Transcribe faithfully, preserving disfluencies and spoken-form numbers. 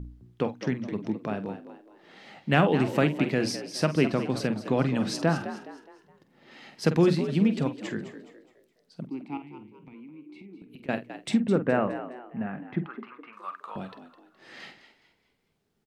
Doctrine of the Book Bible. Now only fight because sample toko sem gori no sta. Suppose Yumi talk true. Sample by Yumi too. You got two plabel. Nah, two predicting on God.